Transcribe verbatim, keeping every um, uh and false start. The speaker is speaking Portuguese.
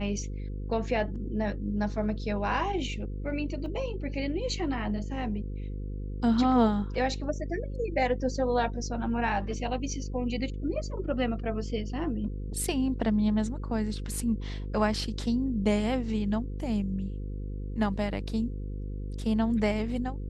confiar na, na forma que eu ajo, por mim tudo bem, porque ele não ia achar nada, sabe? Aham. Tipo, eu acho que você também libera o teu celular pra sua namorada. E se ela visse escondido, tipo, não ia ser um problema pra você, sabe? Sim, pra mim é a mesma coisa. Tipo assim, eu acho que quem deve não teme. Não, pera, quem, quem não deve não